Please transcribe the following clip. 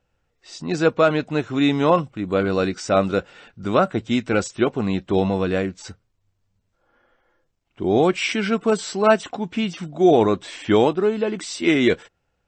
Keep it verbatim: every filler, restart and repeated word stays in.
С незапамятных времен, — прибавила Александра, — два какие-то растрепанные тома валяются. Тотчас же послать купить в город Федора или Алексея.